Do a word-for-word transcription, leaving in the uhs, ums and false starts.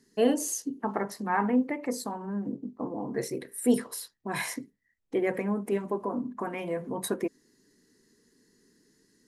Es aproximadamente que son, como decir, fijos, que ya tengo un tiempo con, con ellos, mucho tiempo.